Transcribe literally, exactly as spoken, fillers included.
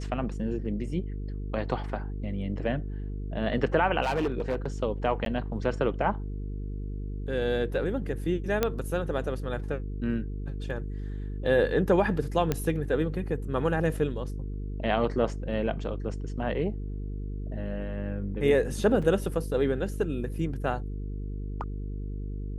فعلا بس نزلت للبي سي وهي تحفه يعني انت فاهم. آه انت بتلعب الالعاب اللي بيبقى فيها قصه وبتاع وكانك في مسلسل وبتاع؟ آه، تقريبا كان في لعبه بس انا تبعتها بس ما لعبتهاش امم يعني. آه، انت واحد بتطلع من السجن تقريبا كده، كانت معمول عليها فيلم اصلا. اوت لاست آه لا مش اوت لاست، اسمها ايه؟ آه ب- ب- هي شبه ذا لاست اوف اس تقريبا، نفس الثيم بتاعها.